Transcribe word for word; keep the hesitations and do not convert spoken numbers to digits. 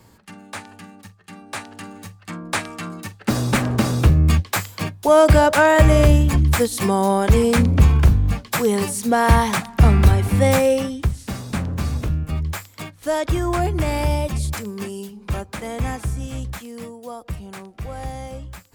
Woke up early this morning with a smile on my face. Thought you were next to me, but then I see you walking away.